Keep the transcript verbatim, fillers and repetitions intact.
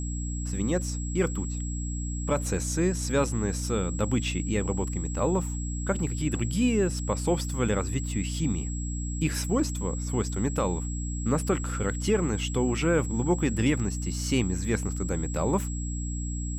свинец и ртуть. Процессы, связанные с добычей и обработкой металлов, как никакие другие, способствовали развитию химии. Их свойства, свойства металлов, настолько характерны, что уже в глубокой древности семь известных тогда металлов